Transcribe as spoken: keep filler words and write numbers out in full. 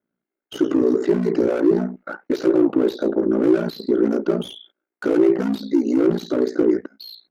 Su producción literaria está compuesta por novelas y relatos, crónicas y guiones para historietas.